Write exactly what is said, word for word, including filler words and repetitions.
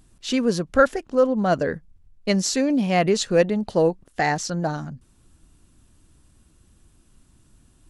She was a perfect little mother, and soon had his hood and cloak fastened on.